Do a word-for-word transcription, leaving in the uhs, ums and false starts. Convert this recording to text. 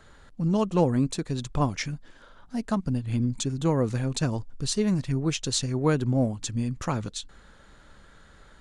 When Lord Loring took his departure, I accompanied him to the door of the hotel, perceiving that he wished to say a word more to me in private.